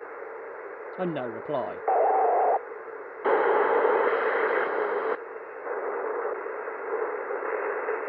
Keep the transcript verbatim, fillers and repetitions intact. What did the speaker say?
To no reply.